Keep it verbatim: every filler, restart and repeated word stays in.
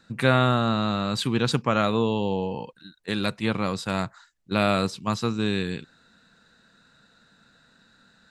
nunca se hubiera separado en la Tierra, o sea, las masas de